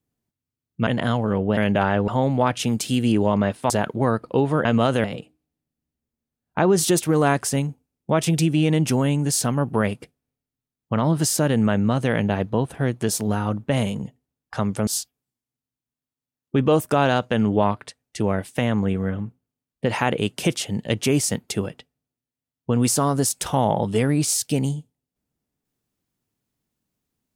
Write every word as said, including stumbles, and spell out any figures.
An hour away, and I was home watching T V while my father was at work over at Mother's Day. I was just relaxing, watching T V and enjoying the summer break, when all of a sudden my mother and I both heard this loud bang come from us. We both got up and walked to our family room that had a kitchen adjacent to it, when we saw this tall, very skinny,